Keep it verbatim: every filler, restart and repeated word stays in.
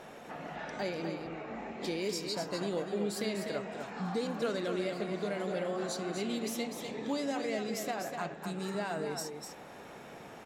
que es, ya te digo, un centro dentro de la unidad ejecutora número once del I B S E, pueda realizar actividades